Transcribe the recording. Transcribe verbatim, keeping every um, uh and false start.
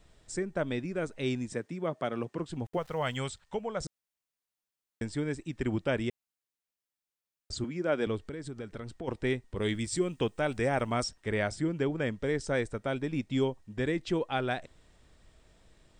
presenta medidas e iniciativas para los próximos cuatro años, como las pensiones y tributarias, subida de los precios del transporte, prohibición total de armas, creación de una empresa estatal de litio, derecho a la